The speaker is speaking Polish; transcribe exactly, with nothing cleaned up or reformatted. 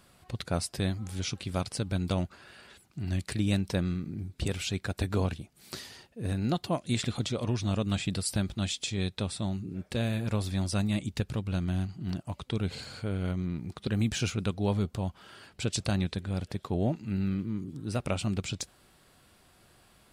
podcasty w wyszukiwarce będą klientem pierwszej kategorii. No to jeśli chodzi o różnorodność i dostępność, to są te rozwiązania i te problemy, o których, które mi przyszły do głowy po przeczytaniu tego artykułu. Zapraszam do przeczytania.